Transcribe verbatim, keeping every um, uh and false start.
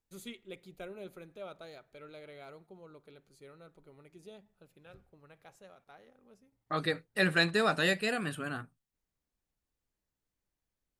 Eso sí, le quitaron el frente de batalla, pero le agregaron como lo que le pusieron al Pokémon equis y al final, como una casa de batalla, algo así. Ok, el frente de batalla que era me suena.